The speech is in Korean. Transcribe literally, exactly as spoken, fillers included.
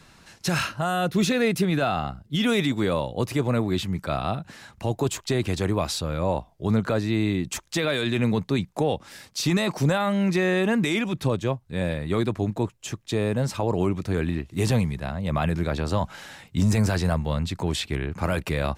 자, 아, 도시의 데이트입니다. 일요일이고요. 어떻게 보내고 계십니까? 벚꽃 축제의 계절이 왔어요. 오늘까지 축제가 열리는 곳도 있고 진해 군항제는 내일부터죠. 예, 여의도 봄꽃 축제는 사월 오일부터 열릴 예정입니다. 예, 많이들 가셔서 인생사진 한번 찍고 오시길 바랄게요.